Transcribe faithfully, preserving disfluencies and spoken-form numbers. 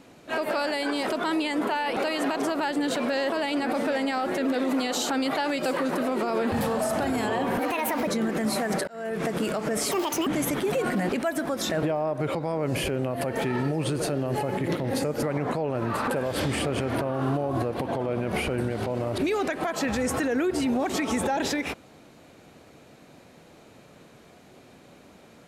Pokoleń to pamięta i to jest bardzo ważne, żeby kolejne pokolenia o tym również pamiętały i to kultywowały. Było wspaniale. Teraz obchodzimy ten świat, taki okres świąteczny. To jest takie piękne i bardzo potrzebne. Ja wychowałem się na takiej muzyce, na takich koncertach, graniu kolęd. Teraz myślę, że to młode pokolenie przejmie ponad. Miło tak patrzeć, że jest tyle ludzi, młodszych i starszych.